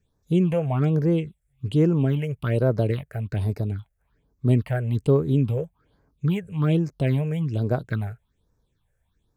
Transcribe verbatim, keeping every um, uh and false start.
ᱤᱧ ᱫᱚ ᱢᱟᱲᱟᱝ ᱨᱮ ᱜᱮᱞ ᱢᱟᱭᱤᱞᱤᱧ ᱯᱟᱭᱨᱟ ᱫᱟᱲᱮᱭᱟᱜ ᱠᱟᱱ ᱛᱟᱦᱮᱸ ᱠᱟᱱᱟ, ᱢᱮᱱᱠᱷᱟᱱ ᱱᱤᱛᱚᱜ ᱤᱧ ᱫᱚ ᱢᱤᱫ ᱢᱟᱭᱤᱞ ᱛᱟᱭᱚᱢᱤᱧ ᱞᱟᱸᱜᱟᱜ ᱠᱟᱱᱟ ᱾